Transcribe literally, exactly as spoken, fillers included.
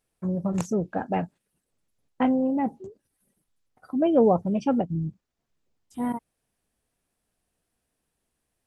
มีความสุขอะแบบอันนี้แบบเขาไม่รู้อะเขาไม่ชอบแบบนี้ใช่